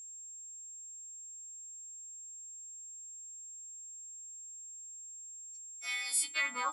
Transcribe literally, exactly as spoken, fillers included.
Se perdeu.